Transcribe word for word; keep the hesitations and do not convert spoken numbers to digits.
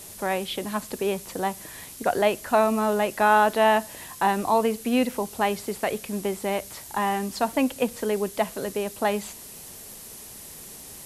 inspiration has to be Italy. You've got Lake Como, Lake Garda, um, all these beautiful places that you can visit. Um, so I think Italy would definitely be a place